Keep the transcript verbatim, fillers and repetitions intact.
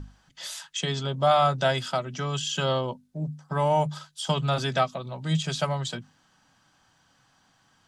შეიძლება დაიხარჯოს უფრო ცოდნაზე დაყრდნობით, შესაბამისად